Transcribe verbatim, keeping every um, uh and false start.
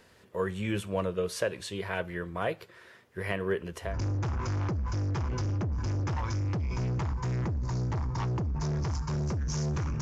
or use one of those settings. So you have your mic, your handwritten text.